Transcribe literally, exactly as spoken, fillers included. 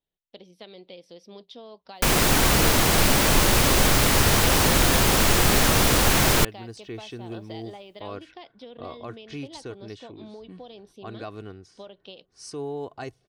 Precisamente eso, es mucho Administration will move or, uh, or treat certain issues on governance. So I